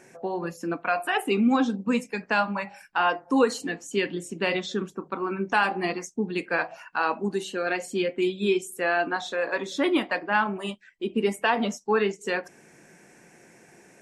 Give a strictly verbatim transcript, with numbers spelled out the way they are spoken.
полностью на процессы. И, может быть, когда мы а, точно все для себя решим, что парламентарная республика а, будущего России – это и есть а, наше решение, тогда мы и перестанем спорить.